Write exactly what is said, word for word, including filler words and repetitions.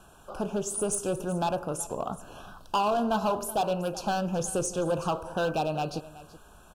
put her sister through medical school, all in the hopes that in return her sister would help her get an education.